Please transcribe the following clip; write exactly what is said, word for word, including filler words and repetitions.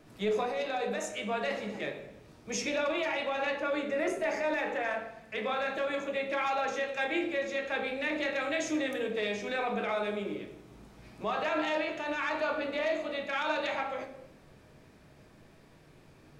يخوهي لا بس عبادتي كان مشكلة هي عبادته درست خلته عبادته خدي تعالى شيء قبيل كان شيء قبيل نكته ونشوله منه تيا شوله رب العالمين ما دام أبي قناعته من دهي خدي تعالى دي حق